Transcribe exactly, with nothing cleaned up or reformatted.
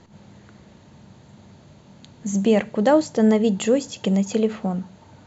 сбер куда установить джойстики на телефон